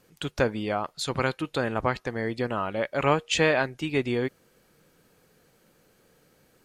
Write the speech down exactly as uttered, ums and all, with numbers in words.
Tuttavia, soprattutto nella parte meridionale, rocce antiche di